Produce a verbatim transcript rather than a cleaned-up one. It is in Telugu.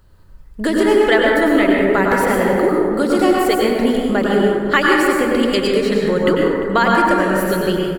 గుజరాత్ ప్రభుత్వం నడిపే పాఠశాలలకు గుజరాత్ సెకండరీ మరియు హైయర్ సెకండరీ ఎడ్యుకేషన్ బోర్డు బాధ్యత వహిస్తుంది.